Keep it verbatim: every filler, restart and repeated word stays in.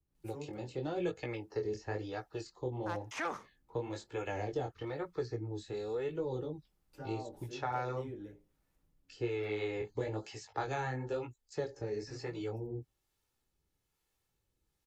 Lo que he mencionado y lo que me interesaría pues como, ¡Achú! como explorar allá. Primero pues el Museo del Oro. He Chao, sí, escuchado terrible. que, bueno, que es pagando, ¿cierto? Ese sería un,